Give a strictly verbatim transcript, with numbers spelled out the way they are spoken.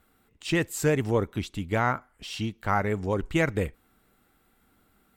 Ce țări vor câștiga și care vor pierde?